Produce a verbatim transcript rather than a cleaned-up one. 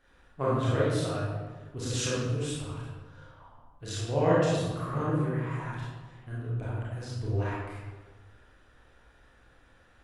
On his right side was a circular spot, as large as the crown of your hat and about as black.